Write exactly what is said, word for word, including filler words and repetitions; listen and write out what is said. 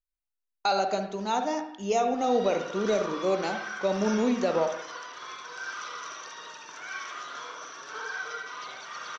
A la cantonada hi ha una obertura rodona com un ull de bou.